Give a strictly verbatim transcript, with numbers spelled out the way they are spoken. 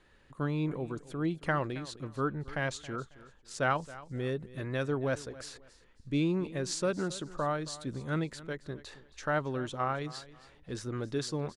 green over three counties of verdant pasture, South, Mid, and Nether Wessex, being as sudden a surprise to the unexpectant traveller's eyes as the medicinal